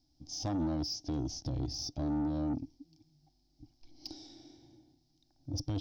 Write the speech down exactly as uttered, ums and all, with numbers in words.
summer still stays, and um, especially